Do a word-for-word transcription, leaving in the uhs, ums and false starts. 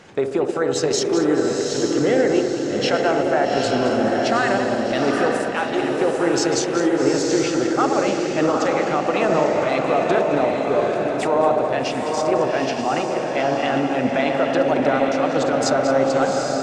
They feel free to say screw you to the community and shut down the factories and move them to China, and they feel, feel free to say screw you to the institution of the company, and they'll take a company and they'll bankrupt it, and they'll throw out the pension, steal the pension money, and, and, and bankrupt it like Donald Trump has done seven or eight times.